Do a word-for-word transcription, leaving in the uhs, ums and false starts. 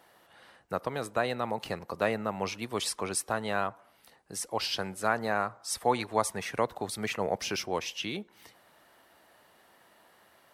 Natomiast daje nam okienko, daje nam możliwość skorzystania z oszczędzania swoich własnych środków z myślą o przyszłości.